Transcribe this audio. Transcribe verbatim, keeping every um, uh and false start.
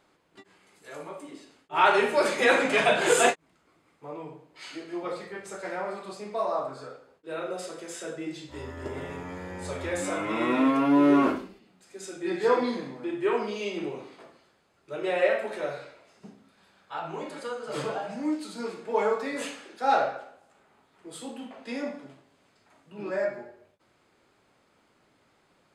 É uma pista. Ah, nem fodendo, cara. Manu, eu, eu achei que ia te sacanear, mas eu tô sem palavras já. Mulherada só quer saber de beber, só quer saber... Só quer saber beber de... é o mínimo. Beber é o mínimo. Na minha época... Há muitos anos atrás. Muitos anos. Pô, eu tenho... Cara, eu sou do tempo do Lego.